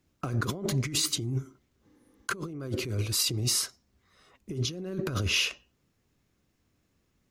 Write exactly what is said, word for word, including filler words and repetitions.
à Grant Gustin, Cory Michael Smith et Janel Parrish.